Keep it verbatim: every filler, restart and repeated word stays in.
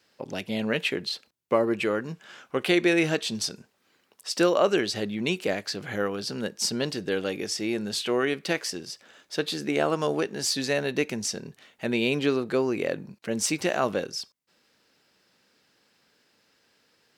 like Ann Richards, Barbara Jordan, or Kay Bailey Hutchinson. Still others had unique acts of heroism that cemented their legacy in the story of Texas, such as the Alamo witness Susanna Dickinson and the Angel of Goliad, Francita Alves.